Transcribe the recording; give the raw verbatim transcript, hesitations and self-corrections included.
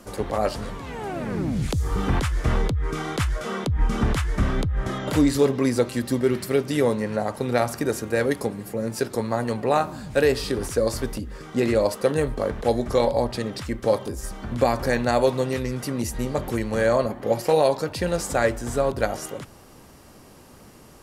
Topářně. Ako izvor blizak youtuberu tvrdi, on je nakon raskida sa devojkom, influencerkom Manjom Bla, rešio da se osveti jer je ostavljen pa je povukao očajnički potez. Baka je navodno njen intimni snimak koji mu je ona poslala okačio na sajt za odrasle.